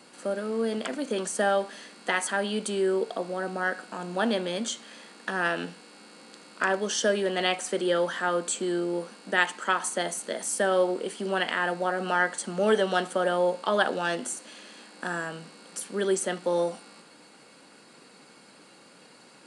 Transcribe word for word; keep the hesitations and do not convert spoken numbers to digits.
photo and everything. So that's how you do a watermark on one image. Um, I will show you in the next video how to batch process this. So if you want to add a watermark to more than one photo all at once, um, it's really simple.